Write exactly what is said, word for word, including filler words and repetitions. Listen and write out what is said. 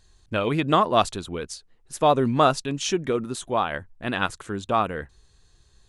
No, he had not lost his wits. His father must and should go to the squire and ask for his daughter.